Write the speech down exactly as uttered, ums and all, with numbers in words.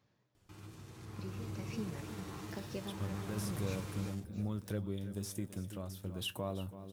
Mă gândesc că mult trebuie investit într-o astfel de școală.